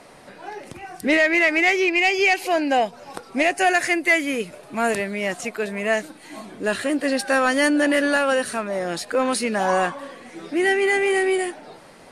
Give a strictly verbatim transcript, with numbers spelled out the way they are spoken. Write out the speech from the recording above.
Mira, mira, mira allí, mira allí al fondo. Mira toda la gente allí. Madre mía, chicos, mirad. La gente se está bañando en el lago de Jameos, como si nada. Mira, mira, mira, mira.